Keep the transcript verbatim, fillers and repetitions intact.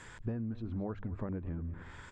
Then Missus Morse confronted him.